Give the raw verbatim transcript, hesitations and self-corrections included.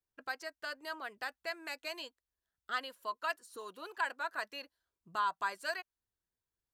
कारपाचे तज्ञ म्हणटात ते मॅकॅनिक, आनी फकत सोदून काडपाखातीर बापायचो रेट